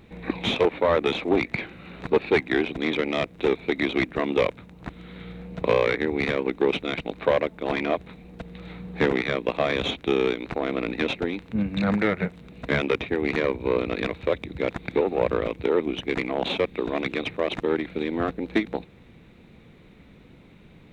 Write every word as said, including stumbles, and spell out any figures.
So far this week, the figures, and these are not uh, figures we drummed up. Uh, here we have the gross national product going up. Here we have the highest uh, employment in history. Mm, I'm doing it. And that here we have, uh, in, in effect, you've got Goldwater out there who's getting all set to run against prosperity for the American people.